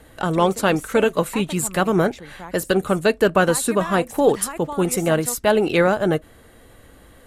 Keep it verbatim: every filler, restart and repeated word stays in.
a long-time critic of Fiji's government, has been convicted by the Suva High Court for pointing out a spelling error in a